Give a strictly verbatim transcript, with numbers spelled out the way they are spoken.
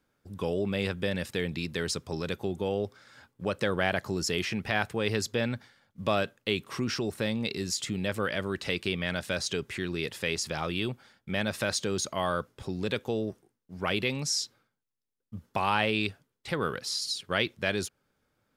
goal may have been, if there indeed there's a political goal, what their radicalization pathway has been. But a crucial thing is to never, ever take a manifesto purely at face value. Manifestos are political writings by terrorists, right? That is